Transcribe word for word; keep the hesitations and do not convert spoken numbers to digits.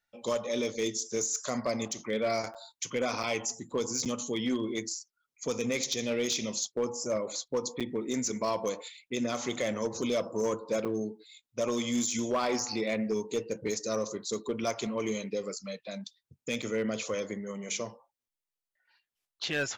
God elevates this company to greater to greater heights, because this is not for you, it's for the next generation of sports uh, of sports people in Zimbabwe, in Africa, and hopefully abroad, that will that will use you wisely and they'll get the best out of it. So good luck in all your endeavors, mate, and thank you very much for having me on your show. Cheers.